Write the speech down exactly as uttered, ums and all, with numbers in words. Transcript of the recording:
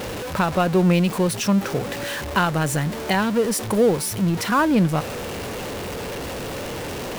Papa Domenico ist schon tot, aber sein Erbe ist groß. In Italien war